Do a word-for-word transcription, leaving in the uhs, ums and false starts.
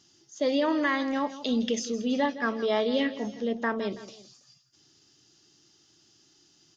Sería un año en que su vida cambiaría completamente.